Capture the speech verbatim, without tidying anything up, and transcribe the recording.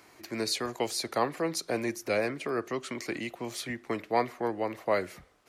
Between a circle's circumference and its diameter approximately equals three point one four one five.